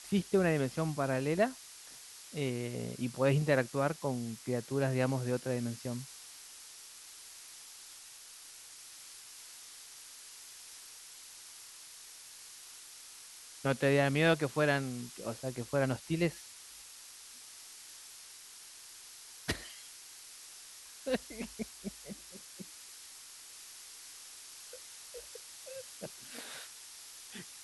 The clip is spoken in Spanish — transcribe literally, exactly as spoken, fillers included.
existe una dimensión paralela eh, y podés interactuar con criaturas, digamos, de otra dimensión. ¿No te da miedo que fueran, o sea, que fueran hostiles?